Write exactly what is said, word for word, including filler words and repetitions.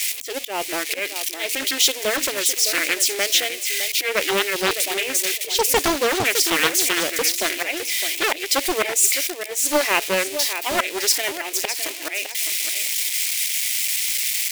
to the job market. I think you should learn from this experience. You mentioned here that you were in your late twenties. It's just like a learning experience for you at this point, right? Yeah, you took a risk. This is what happened. All right, we're just going to bounce back from it, right?